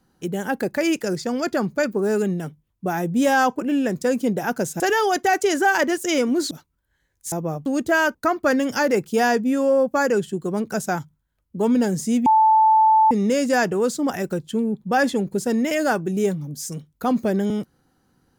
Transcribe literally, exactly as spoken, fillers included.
idan aka kai ƙarshen watan Fabrairun nan ba a biya kuɗin lantarkin da aka sa. Sanarwar ta ce za a datse musu sababa wuta. Kamfanin A D E C ya biyo fadar shugaban ƙasa, gwamnan C B N Neja da wasu ma'aikatu bashin kusan naira biliyan hamsin. Kamfanin